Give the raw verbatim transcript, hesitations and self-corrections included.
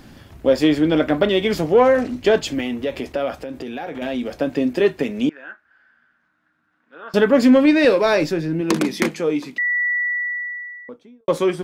Voy a seguir subiendo la campaña de Gears of War Judgment, ya que está bastante larga y bastante entretenida. Nos vemos en el próximo video. Bye, soy seis mil dieciocho y si soy su